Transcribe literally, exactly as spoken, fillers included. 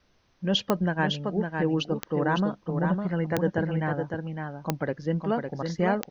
No es pot negar a ningú fer ús del programa amb una finalitat determinada, com per exemple comercial